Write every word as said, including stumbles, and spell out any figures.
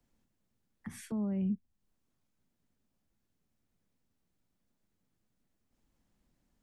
Foi.